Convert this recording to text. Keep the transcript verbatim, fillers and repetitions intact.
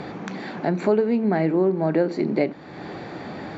I'm following my role models in that